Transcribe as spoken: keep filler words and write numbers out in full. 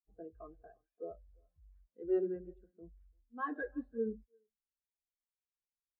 of any context, but it really made me chuckle. My breakfast was